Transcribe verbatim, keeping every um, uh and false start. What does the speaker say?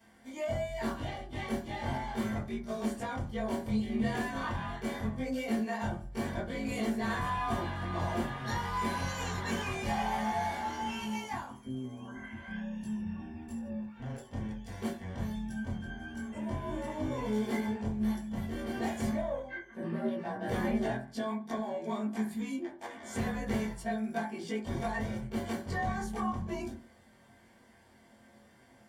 Yeah, yeah, yeah, yeah. People stop your feet now. Bring it now, bring it now. Oh, baby, yeah. Ooh, let's go. Right, left, jump on one, two, three. Seven, eight, ten, back and shake your body. Just one thing.